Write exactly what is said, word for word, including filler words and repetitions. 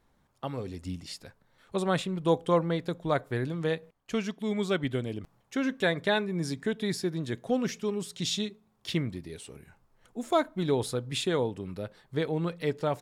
Ama öyle değil işte. O zaman şimdi Doktor Mate'e kulak verelim ve çocukluğumuza bir dönelim. Çocukken kendinizi kötü hissedince konuştuğunuz kişi kimdi diye soruyor. Ufak bile olsa bir şey olduğunda ve onu etrafta